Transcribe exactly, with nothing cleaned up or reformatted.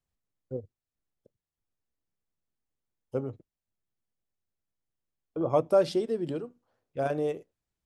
Evet, tabii. Tabii, hatta şeyi de biliyorum. Yani